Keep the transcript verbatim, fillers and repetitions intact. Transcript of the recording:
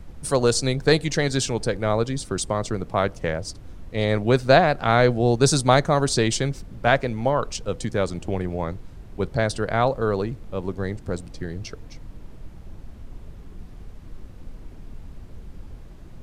for listening. Thank you, Transitional Technologies, for sponsoring the podcast. And with that, I will. This is my conversation back in March of two thousand twenty-one with Pastor Al Early of LaGrange Presbyterian Church.